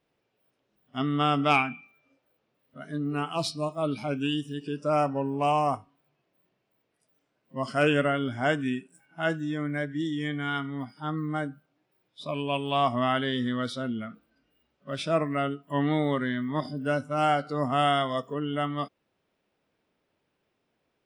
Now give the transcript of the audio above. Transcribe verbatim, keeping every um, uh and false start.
أما بعد، فإن أصدق الحديث كتاب الله، وخير الهدي هدي نبينا محمد صلى الله عليه وسلم، وشر الأمور محدثاتها، وكل محدث